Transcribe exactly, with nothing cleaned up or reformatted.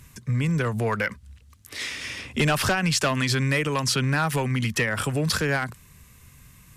minder worden. In Afghanistan is een Nederlandse NAVO-militair gewond geraakt